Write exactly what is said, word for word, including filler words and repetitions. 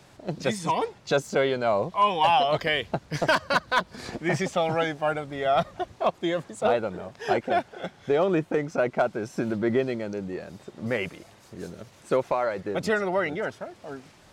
Just, on? Just so you know. Oh wow! Okay. This is already part of the uh, of the episode. I don't know. I can. The only things I cut is in the beginning and in the end. Maybe, you know. So far I did. But you're not wearing yours, right? Or